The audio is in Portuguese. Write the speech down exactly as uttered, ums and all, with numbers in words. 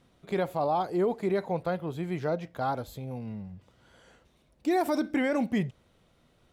Eu queria falar, eu queria contar, inclusive, já de cara, assim, um... Queria fazer primeiro um pedido